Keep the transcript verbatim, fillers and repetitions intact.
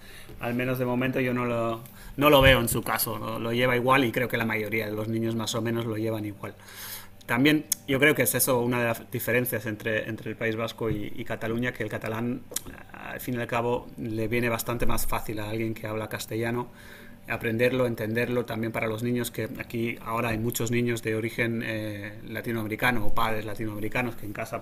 Al menos de momento yo no lo, no lo veo en su caso, lo, lo lleva igual y creo que la mayoría de los niños más o menos lo llevan igual. También yo creo que es eso una de las diferencias entre, entre el País Vasco y, y Cataluña, que el catalán al fin y al cabo le viene bastante más fácil a alguien que habla castellano aprenderlo, entenderlo, también para los niños, que aquí ahora hay muchos niños de origen eh, latinoamericano o padres latinoamericanos que en casa